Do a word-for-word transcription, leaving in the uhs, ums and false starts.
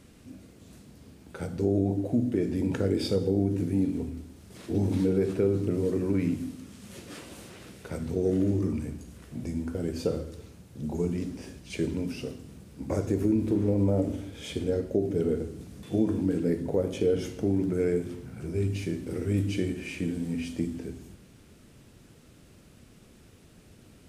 Cadouă cupe din care s-a băut vinul, urmele tălpilor lui, ca două urne din care s-a golit cenușa. Bate vântul lunar și le acoperă urmele cu aceeași pulbere rece, rece și liniștită.